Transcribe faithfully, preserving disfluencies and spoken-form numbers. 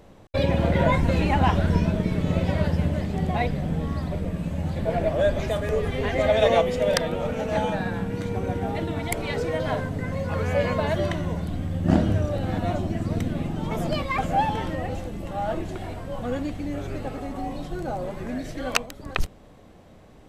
Mana nih kini harus kita kita itu sudah, ini sila